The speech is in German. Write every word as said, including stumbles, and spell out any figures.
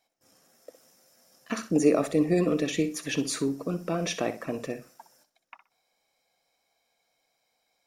Achten Sie auf den Höhenunterschied zwischen Zug- und Bahnsteigkante.